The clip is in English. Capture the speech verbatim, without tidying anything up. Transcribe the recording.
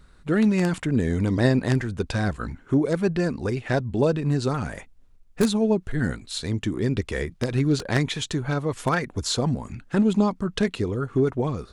During the afternoon, a man entered the tavern who evidently had blood in his eye. His whole appearance seemed to indicate that he was anxious to have a fight with someone and was not particular who it was.